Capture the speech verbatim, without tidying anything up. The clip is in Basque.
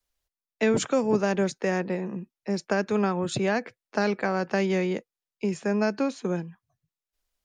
Eusko Gudarostearen Estatu Nagusiak talka batailoi izendatu zuen.